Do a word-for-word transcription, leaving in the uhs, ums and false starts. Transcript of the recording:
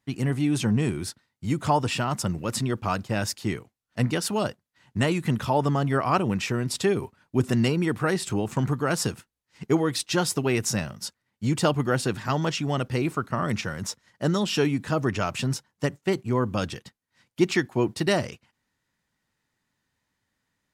interviews or news, you call the shots on what's in your podcast queue. And guess what? Now you can call them on your auto insurance too with the Name Your Price tool from Progressive. It works just the way it sounds. You tell Progressive how much you want to pay for car insurance, and they'll show you coverage options that fit your budget. Get your quote today.